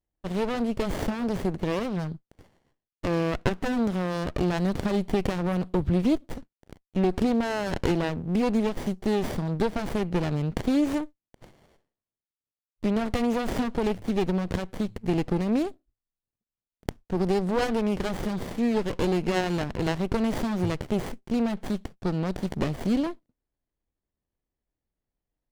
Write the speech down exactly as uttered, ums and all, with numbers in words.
revendication de cette grève, euh, atteindre la neutralité carbone au plus vite. Le climat et la biodiversité sont deux facettes de la même crise. Une organisation collective et démocratique de l'économie pour des voies de migration sûres et légales et la reconnaissance de la crise climatique comme motif d'asile.